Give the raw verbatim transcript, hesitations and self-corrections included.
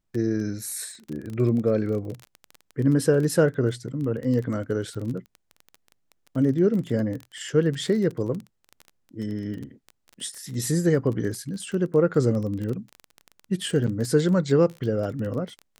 e, s- durum galiba bu. Benim mesela lise arkadaşlarım böyle en yakın arkadaşlarımdır. Hani diyorum ki yani şöyle bir şey yapalım. E, işte siz de yapabilirsiniz. Şöyle para kazanalım diyorum. Hiç şöyle mesajıma cevap bile vermiyorlar.